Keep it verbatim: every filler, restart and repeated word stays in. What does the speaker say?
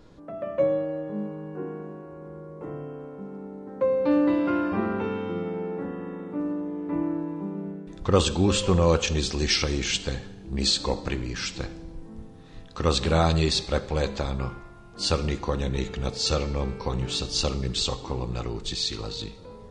Kroz gustu noć niz lišajište, nisko privište, kroz granje isprepletano, crni konjanik na crnom konju sa crnim sokolom na ruci silazi.